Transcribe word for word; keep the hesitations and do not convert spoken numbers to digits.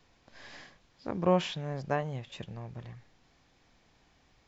заброшенное здание в чернобыле